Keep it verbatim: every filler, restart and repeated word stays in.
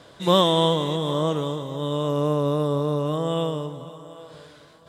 ما را